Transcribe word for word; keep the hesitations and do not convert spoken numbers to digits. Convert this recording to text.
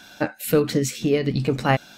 filters here that you can play